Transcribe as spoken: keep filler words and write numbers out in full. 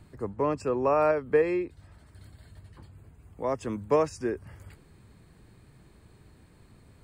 Like a bunch of live bait. Watch them bust it.